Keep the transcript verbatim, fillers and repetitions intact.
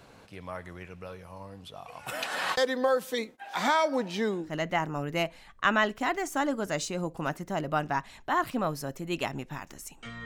یه margarita blow your horns off. Eddie Murphy, how would you خلال در مورد عملکرد سال گذشته حکومت طالبان و برخی موضوعات دیگر می‌پردازیم.